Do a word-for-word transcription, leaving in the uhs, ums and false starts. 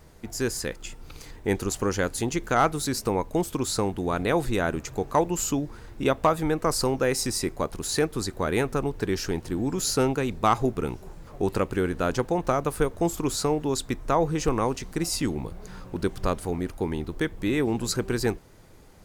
e dezessete. Entre os projetos indicados estão a construção do anel viário de Cocal do Sul e a pavimentação da S C quatrocentos e quarenta no trecho entre Uruçanga e Barro Branco. Outra prioridade apontada foi a construção do Hospital Regional de Criciúma. O deputado Valmir Comim, do P P, um dos representantes